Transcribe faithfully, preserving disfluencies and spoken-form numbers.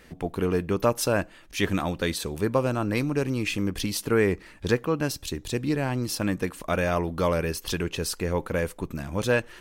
Pokryly dotace, všechna auta jsou vybavena nejmodernějšími přístroji, řekl dnes při přebírání sanitek v areálu Galerie Středočeského kraje v Kutné Hoře